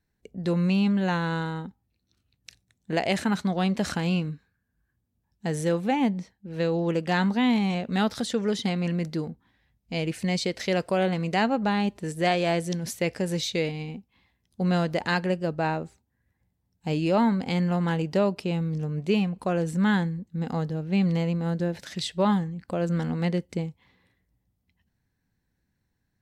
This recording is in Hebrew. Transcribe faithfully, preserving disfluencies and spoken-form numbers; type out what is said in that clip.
דומים ל... לאיך אנחנו רואים את החיים. אז זה עובד, והוא לגמרי, מאוד חשוב לו שהם ילמדו. לפני שהתחילה כל הלמידה בבית, אז זה היה איזה נושא כזה שהוא מאוד דאג לגביו. היום אין לו מה לדאוג, כי הם לומדים כל הזמן, מאוד אוהבים, נלי מאוד אוהבת חשבון, כל הזמן לומדת